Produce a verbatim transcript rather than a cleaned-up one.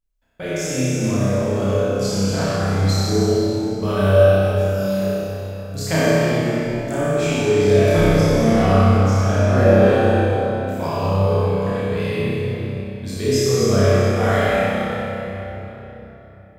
Like, it seemed like all the cinematography was cool, but uh, it was kind of cute. Not really sure what exactly was going on. It's kind of hard to follow and kind of dig. It was basically like, all right,